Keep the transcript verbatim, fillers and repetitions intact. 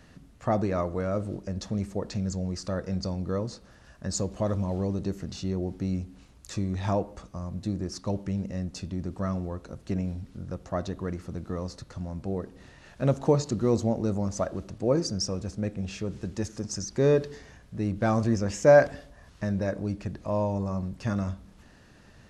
probably are aware of, in twenty fourteen is when we start End Zone Girls. And so part of my role the difference year will be to help um, do the scoping and to do the groundwork of getting the project ready for the girls to come on board. And of course, the girls won't live on site with the boys, and so just making sure that the distance is good, the boundaries are set, and that we could all um, kind of